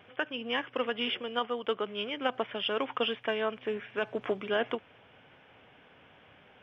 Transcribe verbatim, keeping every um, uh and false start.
W ostatnich dniach wprowadziliśmy nowe udogodnienie dla pasażerów korzystających z zakupu biletu.